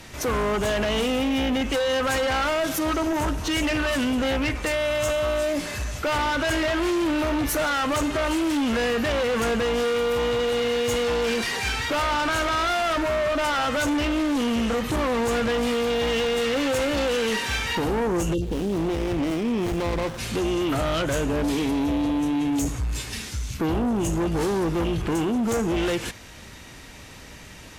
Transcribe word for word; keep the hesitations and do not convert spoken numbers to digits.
சோதனை இனி தேவையா, சுடுமூச்சினில் வெந்து விட்டே, காதல் என்னும் சாபம் தந்த தேவதையே, காணலாமோ ராகம் நின்று போவதையே, போது பொண்ணே நீ நடத்தும் நாடகமே, தூங்கும் போதும் தூங்கவில்லை.